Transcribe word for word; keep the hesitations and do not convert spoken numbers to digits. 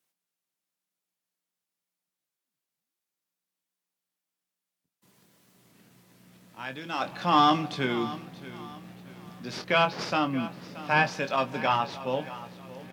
I do not come to discuss some facet of the gospel